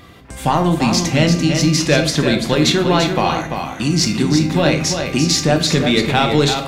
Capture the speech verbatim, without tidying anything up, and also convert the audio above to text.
Follow these ten easy steps to replace your light bar. Easy to replace. These steps can be accomplished